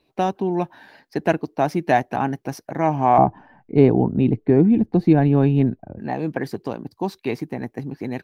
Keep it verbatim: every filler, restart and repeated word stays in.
tulla. Se tarkoittaa sitä, että annettaisiin rahaa E U niille köyhille tosiaan, joihin nämä ympäristötoimet koskee siten, että esimerkiksi